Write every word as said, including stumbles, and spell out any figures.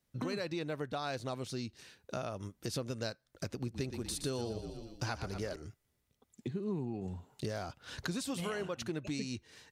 great mm. idea never dies, and obviously um, it's something that I th- we think, we think would still, still happen, happen again. Ooh. Yeah. Because this was Man. very much going to be